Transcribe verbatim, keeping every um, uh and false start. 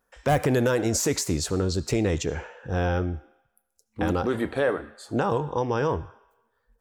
Back in the nineteen sixties, when I was a teenager. Um, and with, I, with your parents? No, on my own.